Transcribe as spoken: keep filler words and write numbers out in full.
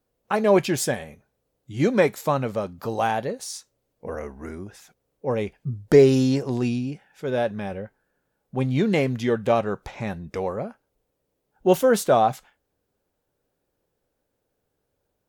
I know what you're saying. You make fun of a Gladys, or a Ruth, or a Bailey, for that matter, when you named your daughter Pandora. Well, first off,